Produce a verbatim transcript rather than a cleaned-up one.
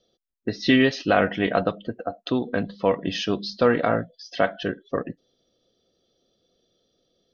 The series largely adopted a two- and four-issue story arc structure for its run.